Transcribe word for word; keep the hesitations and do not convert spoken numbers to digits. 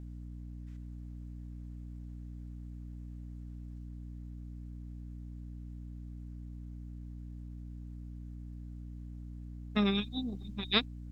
Hmm, mhm.